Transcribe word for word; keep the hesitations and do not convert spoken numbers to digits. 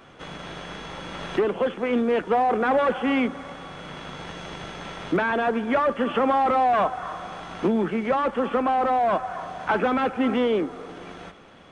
دلخوش به این مقدار نباشید. معنویات شما را، روحیات شما را عظمت میدیم.